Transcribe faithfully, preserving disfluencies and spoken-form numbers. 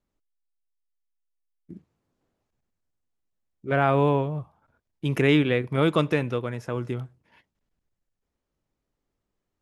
Bravo. Increíble. Me voy contento con esa última.